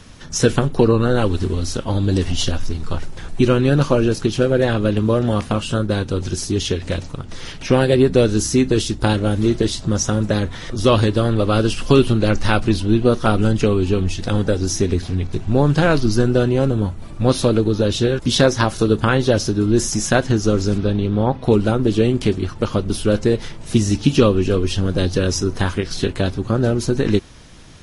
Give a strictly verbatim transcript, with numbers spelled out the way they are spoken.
صرفا کرونا نبوده واسه عامل پیشرفت این کار. ایرانیان خارج از کشور برای اولین بار موفق شدن در دادرسی شرکت کنن. شما اگر یه دادرسی داشتید، پرونده‌ای داشتید مثلا در زاهدان و بعدش خودتون در تبریز بودید، باید قبلا جابجا میشید، اما دادرسی الکترونیک دید. مهمتر از اون زندانیان ما ما سال گذشته بیش از هفتاد و پنج درصد حدود سیصد هزار زندانی ما کلاً به جای اینکه بخواد به صورت فیزیکی جابجا بشه و در جلسات تحقیق شرکت بکنن، در صورت